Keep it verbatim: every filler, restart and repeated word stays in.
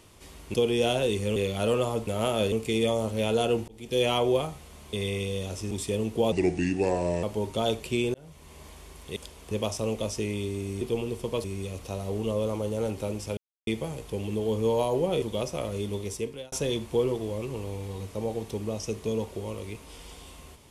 autoridades dijeron que llegaron a nada, dijeron que iban a regalar un poquito de agua, eh, así pusieron cuatro por cada esquina. Eh, se pasaron casi, todo el mundo fue para y hasta las una o dos de la mañana entrando y saliendo pipa, todo el mundo cogió agua en su casa, y lo que siempre hace el pueblo cubano, lo, lo que estamos acostumbrados a hacer todos los cubanos aquí.